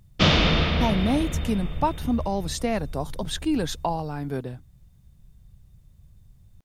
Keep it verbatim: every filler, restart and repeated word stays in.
Nei miid kin in part fan de Alvestêdetocht op skilers ôflein wurde.